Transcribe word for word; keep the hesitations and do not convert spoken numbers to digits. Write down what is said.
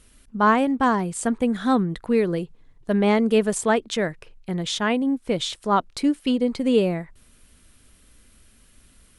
By and by something hummed queerly. The man gave a slight jerk, and a shining fish flopped two feet into the air.